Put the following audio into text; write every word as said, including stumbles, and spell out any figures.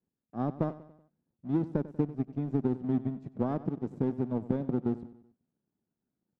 Ata mil setecentos e quinze, dois mil e vinte e quatro, de seis de novembro de